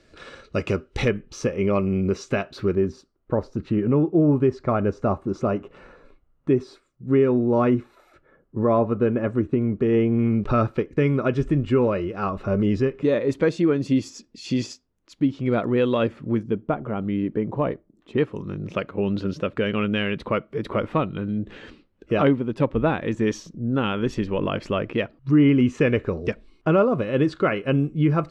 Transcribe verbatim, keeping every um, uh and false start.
like a pimp sitting on the steps with his prostitute, and all, all this kind of stuff that's like this real life rather than everything being perfect thing that I just enjoy out of her music. Yeah, especially when she's she's speaking about real life with the background music being quite cheerful, and there's like horns and stuff going on in there, and it's quite it's quite fun. And yeah. over the top of that is this, nah, this is what life's like. Yeah, really cynical. Yeah. And I love it, and it's great. And you have